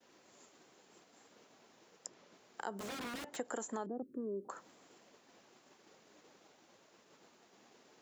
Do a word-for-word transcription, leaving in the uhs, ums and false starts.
обзор матча краснодар паок